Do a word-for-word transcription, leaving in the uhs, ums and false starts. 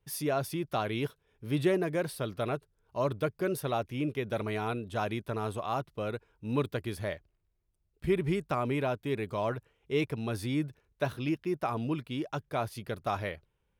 سیاسی تاریخ وجے نگر سلطنت اور دکن سلاطین کے درمیان جاری تنازعات پر مرتکز ہے، پھر بھی تعمیراتی ریکارڈ ایک مزید تخلیقی تامل کی عکاسی کرتا ہے۔